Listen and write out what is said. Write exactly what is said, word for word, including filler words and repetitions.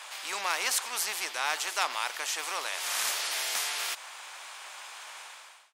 e uma exclusividade da marca Chevrolet.